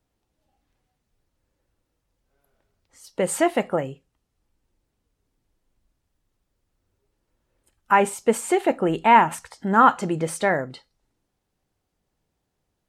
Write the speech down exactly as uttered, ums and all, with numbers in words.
Specifically. I specifically asked not to be disturbed.